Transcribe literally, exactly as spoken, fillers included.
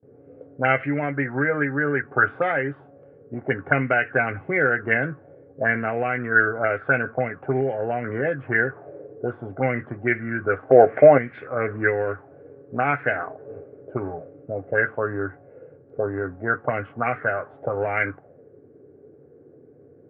Now, if you want to be really, really precise, you can come back down here again and align your uh, center point tool along the edge here. This is going to give you the four points of your knockout tool, okay, for your for your gear punch knockouts to line